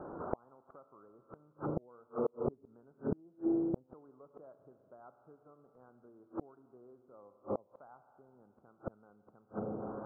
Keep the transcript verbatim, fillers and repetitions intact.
final preparations for his ministry. And so we looked at his baptism and the forty days of, of fasting and, temp- and then temptation.